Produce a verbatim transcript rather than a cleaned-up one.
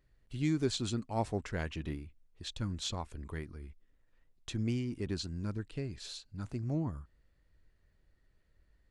To you this is an awful tragedy." His tone softened greatly. "To me it is another case, nothing more."